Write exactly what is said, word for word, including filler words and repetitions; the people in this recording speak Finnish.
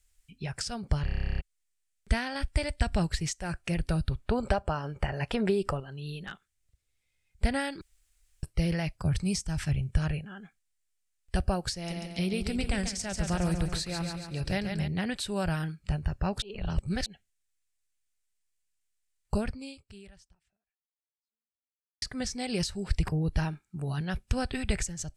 jakson pari. Täällä teille tapauksista kertoo tuttuun tapaan tälläkin viikolla Niina. Tänään teille Courtney Stafferin tarinan. Tapaukseen ei liity mitään sisältövaroituksia, joten mennään nyt suoraan tämän tapauksen kiirautumisen. Courtney Kiira Staffer. kahdeskymmenesneljäs huhtikuuta vuonna tuhatyhdeksänsataayhdeksänkymmentä